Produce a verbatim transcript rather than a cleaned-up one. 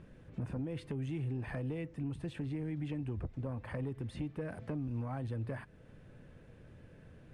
ما فماش توجيه للحالات المستشفى الجهوي بجندوب، دونك حالات بسيطه تم المعالجه نتاعها